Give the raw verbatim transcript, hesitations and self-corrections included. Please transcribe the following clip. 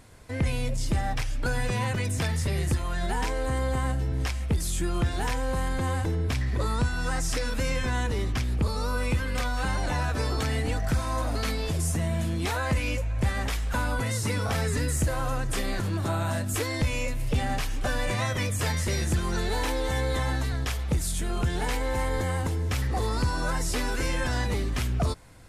Need ya, but every touch is ooh la la la. It's true, la la la. Ooh, I should be running. Ooh, you know I love it when you call me señorita. I wish it wasn't so damn hard to leave ya, but every touch is ooh la la la. It's true, la la la. Ooh, I should be running. Ooh.